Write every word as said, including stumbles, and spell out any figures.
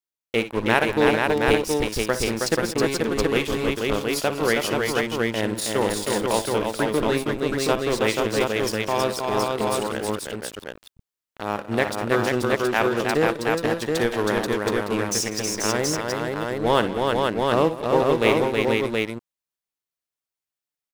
A grammatical case expressing separation of relation, separation, and source, and also frequently sub-relations of cause or instrument. Uh, next version, next adjective, adjective around fifteen sixty-nine, one, one, one, of or relating,